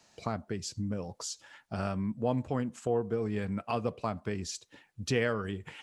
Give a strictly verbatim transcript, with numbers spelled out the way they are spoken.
plant-based milks, um, one point four billion other plant-based dairy.